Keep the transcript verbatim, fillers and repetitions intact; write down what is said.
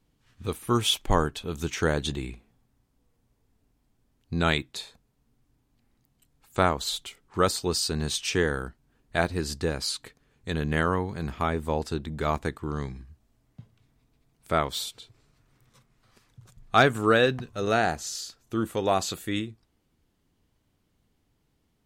The first part of the tragedy. Night. Faust, restless in his chair, at his desk, in a narrow and high-vaulted Gothic room. Faust. I've read, alas, through philosophy,